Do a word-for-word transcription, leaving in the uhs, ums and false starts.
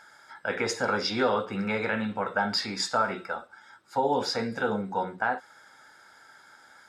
Aquesta regió tingué gran importància històrica, fou el centre d'un comtat.